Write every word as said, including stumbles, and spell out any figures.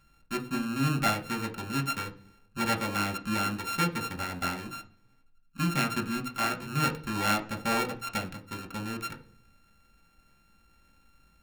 which we mean by physical riches, whatever lies beyond the surface of our bodies, these attributes are inherent throughout the whole extent of physical nature.